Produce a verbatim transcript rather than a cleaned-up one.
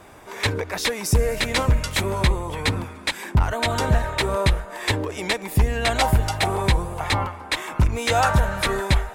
Like I show you say he don't reach you. I don't wanna let go, but you make me feel I know fit. Give me your chance.